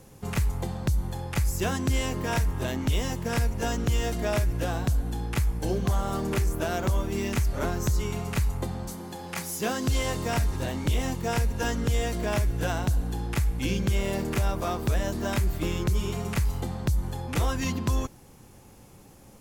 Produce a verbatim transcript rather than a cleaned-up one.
Все некогда, некогда, некогда у мамы здоровье спросить. Все некогда, некогда, некогда, и некого в этом винить. Но ведь будет